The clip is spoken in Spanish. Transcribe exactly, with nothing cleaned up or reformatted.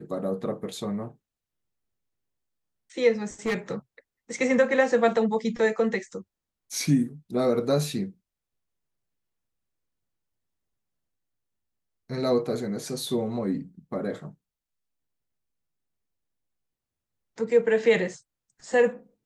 para otra persona. Sí, eso es cierto. Es que siento que le hace falta un poquito de contexto. Sí, la verdad sí. En la votación esta estuvo muy pareja. ¿Tú qué prefieres? ¿Ser